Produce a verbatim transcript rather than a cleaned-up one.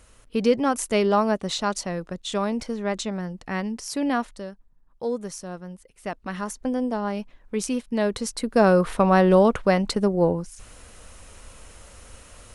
He did not stay long at the chateau, but joined his regiment, and, soon after, all the servants, except my husband and I, received notice to go, for my lord went to the wars.